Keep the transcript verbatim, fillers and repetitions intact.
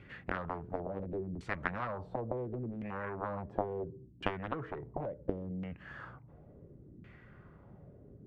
you know, they, they want to get into something else, so they're going to be more willing to, to negotiate. Right. And